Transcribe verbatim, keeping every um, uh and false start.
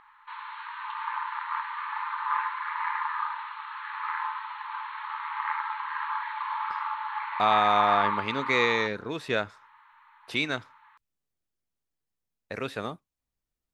Ah, imagino que Rusia, China, es Rusia, ¿no?